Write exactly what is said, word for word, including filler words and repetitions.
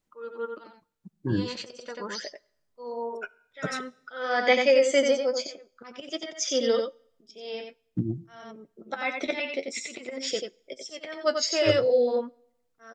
পরিবর্তন নিয়ে আসার চেষ্টা করছে। তো ট্রাম্প দেখা গেছে যে হচ্ছে আগে যেটা ছিল যে বার্থরাইট সিটিজেনশিপ, সেটা হচ্ছে ও